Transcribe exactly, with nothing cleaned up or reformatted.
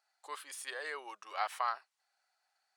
kofi si eye wòɖu afã.